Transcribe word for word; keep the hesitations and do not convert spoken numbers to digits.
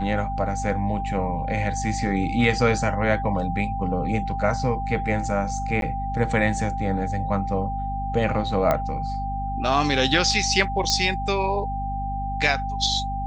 compañeros para hacer mucho ejercicio y, y eso desarrolla como el vínculo. Y en tu caso, ¿qué piensas? ¿Qué preferencias tienes en cuanto a perros o gatos? No, mira, yo sí cien por ciento gatos.